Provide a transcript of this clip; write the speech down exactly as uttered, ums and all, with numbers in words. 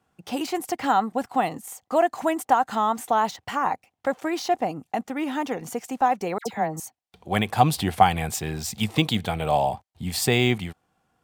Occasions to come with Quince. Go to quince.com slash pack for free shipping and three sixty-five day returns. When it comes to your finances, you think you've done it all. You've saved, you've